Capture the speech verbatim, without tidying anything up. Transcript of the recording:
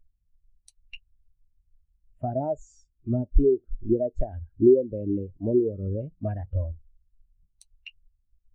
Faras ma pink gi rachar nie mbele moluorore maratong.